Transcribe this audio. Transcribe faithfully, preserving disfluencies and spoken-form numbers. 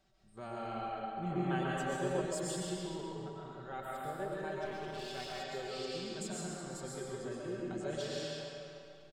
و این منطقه باعث میشه که تو رفتار هر جایی که شک داشتی مثلا حسابی تو زدی ازش